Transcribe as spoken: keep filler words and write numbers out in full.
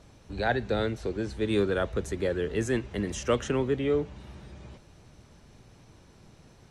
We got it done. So this video that I put together isn't an instructional video.